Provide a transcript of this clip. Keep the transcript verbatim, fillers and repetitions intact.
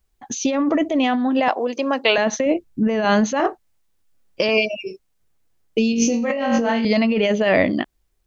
Siempre teníamos la última clase de danza. eh, y siempre cansada, yo ya no quería saber nada.